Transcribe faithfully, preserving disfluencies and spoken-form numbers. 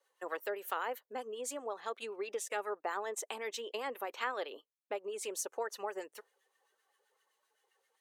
Over thirty-five, magnesium will help you rediscover balance, energy, and vitality. Magnesium supports more than three